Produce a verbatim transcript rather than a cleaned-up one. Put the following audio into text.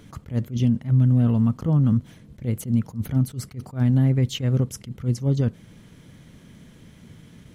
predvođen Emmanuelom Macronom, predsjednikom Francuske koja je najveći evropski proizvođač